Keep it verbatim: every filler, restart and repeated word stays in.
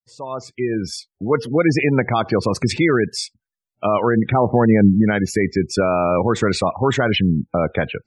sauce is what's what is in the cocktail sauce? Because here it's uh, or in California and the United States it's uh, horseradish horseradish and uh, ketchup.